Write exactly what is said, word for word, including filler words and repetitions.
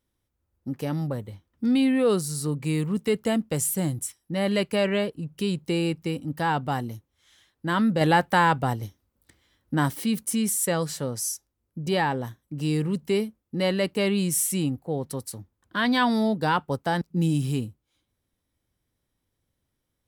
nke mgbede. Mmiri ozuzo ga-erute ten pasenti n'elekere iteghete nke abalị na mbelata abalị, na fifty Celsius dị ala ga-erute n'elekere isii nke ụtụtụ. Anyanwụ ga-apụta n'ihe